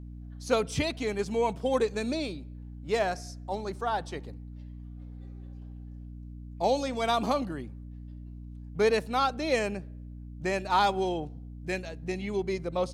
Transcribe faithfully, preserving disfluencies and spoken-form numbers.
So chicken is more important than me. Yes, only fried chicken. Only when I'm hungry. But if not then, then I will then then you will be the most